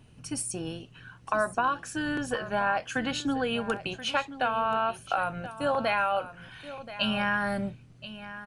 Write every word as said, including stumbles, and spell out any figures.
to see are boxes that traditionally would be checked off, um, filled out, and